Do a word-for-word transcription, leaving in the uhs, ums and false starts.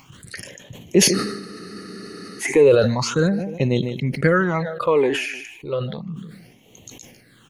Es física de la atmósfera en el Imperial College London.